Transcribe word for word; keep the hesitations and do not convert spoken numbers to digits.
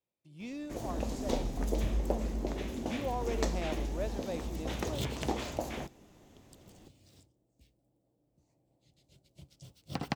You are saved. You already have a reservation in place.